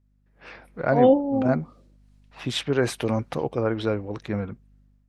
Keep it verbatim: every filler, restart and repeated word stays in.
Yani Oo. ben hiçbir restoranda o kadar güzel bir balık yemedim.